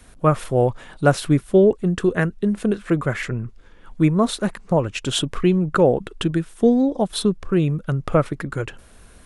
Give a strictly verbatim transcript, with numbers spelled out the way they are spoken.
Wherefore, lest we fall into an infinite regression, we must acknowledge the Supreme God to be full of supreme and perfect good.